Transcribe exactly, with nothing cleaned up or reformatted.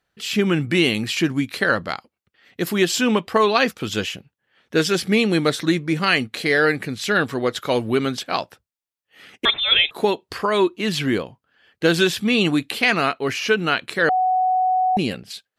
Which human beings should we care about? If we assume a pro-life position, does this mean we must leave behind care and concern for what's called women's health? If we quote pro-Israel, does this mean we cannot or should not care about Palestinians?